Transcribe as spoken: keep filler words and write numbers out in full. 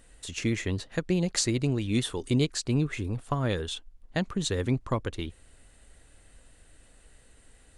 Institutions have been exceedingly useful in extinguishing fires and preserving property.